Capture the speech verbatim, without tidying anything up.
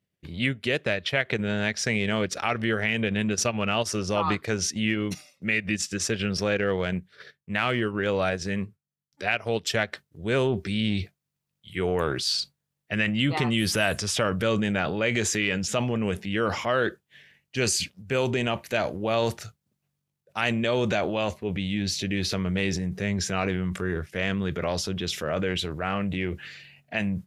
you get that check, and the next thing you know, it's out of your hand and into someone else's, all because you made these decisions later when now you're realizing that whole check will be yours. And then you yes. can use that to start building that legacy, and someone with your heart just building up that wealth. I know that wealth will be used to do some amazing things, not even for your family, but also just for others around you. And